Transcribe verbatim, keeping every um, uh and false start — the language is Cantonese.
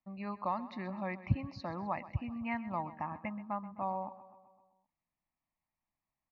仲要趕住去天水圍天恩路打乒乓波